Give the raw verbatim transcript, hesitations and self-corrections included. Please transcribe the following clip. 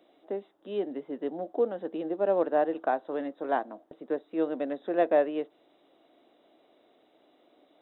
quien desde Temuco nos atiende para abordar el caso venezolano. La situación en Venezuela cada día